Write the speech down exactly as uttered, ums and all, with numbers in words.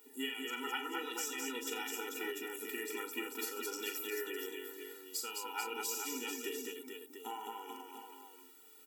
Yeah, yeah, I'm, I'm really Samuel Jackson appears in my few episodes next year. So I would assume that it did. Um,